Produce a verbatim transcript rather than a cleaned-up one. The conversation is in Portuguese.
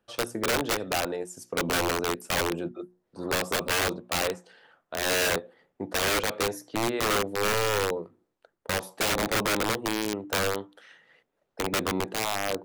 tivesse grande a herdar, né, esses problemas aí de saúde do, dos nossos avós e pais. É, então eu já penso que eu vou posso ter algum problema no rim, então tem que beber muita água.